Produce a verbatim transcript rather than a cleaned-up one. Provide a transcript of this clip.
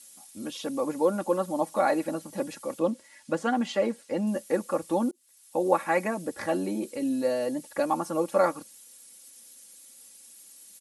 مش ب مش باقول إن كل الناس منافقة، عادي في ناس ما بتحبش الكرتون، بس أنا مش شايف إن الكرتون هو حاجة بتخلّي ال إن أنت تتكلم معاه مثلًا لو بيتفرج على كرتون